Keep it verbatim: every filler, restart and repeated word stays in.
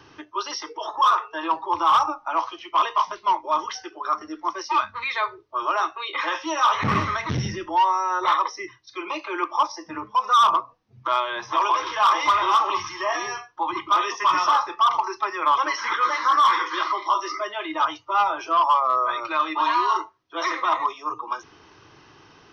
posée, c'est pourquoi t'allais en cours d'arabe alors que tu parlais parfaitement. Bon, avoue que c'était pour gratter des points faciles. Ouais, oui, j'avoue. Euh, voilà. Oui. Et la fille, elle a rigolé, le mec il disait, bon, euh, l'arabe c'est... Parce que le mec, le prof, c'était le prof d'arabe. Hein. Bah, c'est alors le mec il arrive, sur les élèves, bon, il parlait, c'était ça, c'était pas un prof d'espagnol. Hein. Non mais c'est que le mec, non, non, je veux dire ton prof d'espagnol, il arrive pas, genre, euh, avec la oui, bonjour. Tu vois, c'est pas bonjour, comment